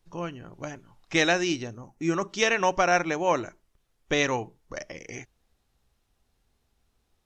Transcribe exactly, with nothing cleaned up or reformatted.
Coño, bueno, qué ladilla, ¿no? Y uno quiere no pararle bola, pero... eh,